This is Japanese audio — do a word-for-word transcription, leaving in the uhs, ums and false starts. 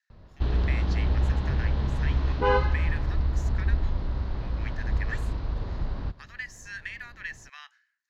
ホームページ朝日課内のサイト、メールファックスからも応募いただけます。アドレスメールアドレスは